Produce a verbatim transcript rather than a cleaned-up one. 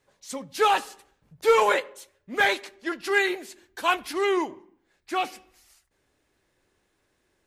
So just do it! Make your dreams come true! Just